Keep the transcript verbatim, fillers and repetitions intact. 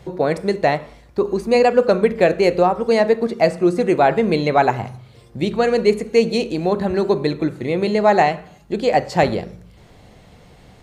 Points मिलता है, तो उसमें अगर आप लोग कंप्लीट करते हैं तो आप लोग को यहाँ पे कुछ एक्सक्लूसिव रिवार्ड भी मिलने वाला है। वीक वन में देख सकते हैं ये इमोट हम लोग को बिल्कुल फ्री में मिलने वाला है, जो कि अच्छा ही है।